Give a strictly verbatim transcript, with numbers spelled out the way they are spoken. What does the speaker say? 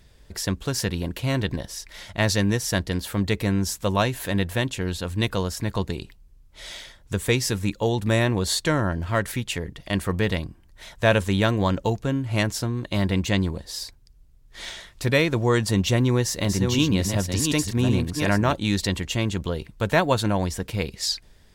simplicity and candidness, as in this sentence from Dickens' The Life and Adventures of Nicholas Nickleby. The face of the old man was stern, hard-featured, and forbidding, that of the young one open, handsome, and ingenuous. Today, the words ingenuous and ingenious have distinct meanings and are not used interchangeably, but that wasn't always the case.